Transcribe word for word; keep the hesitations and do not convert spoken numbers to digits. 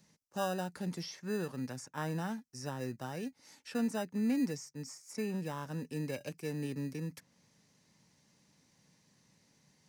Paula könnte schwören, dass einer, Salbei, schon seit mindestens zehn Jahren in der Ecke neben dem